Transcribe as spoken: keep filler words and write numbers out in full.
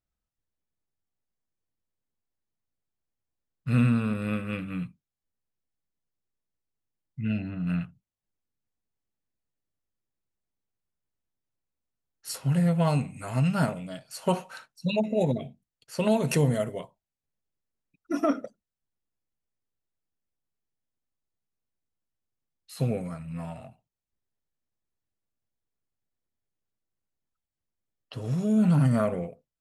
うんうんうんうん。うんうんうん。それはなんなんやろね。そ、その方が、その方が興味あるわ。そうやんな。どうなんやろ。